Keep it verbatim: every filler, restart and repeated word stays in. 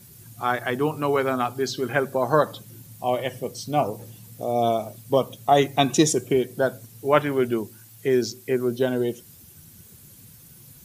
I, I don't know whether or not this will help or hurt our efforts now, uh, but I anticipate that what it will do is it will generate